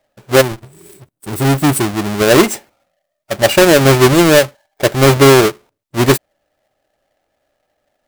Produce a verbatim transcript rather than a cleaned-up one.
в интуиции будем говорить, отношения между ними, как между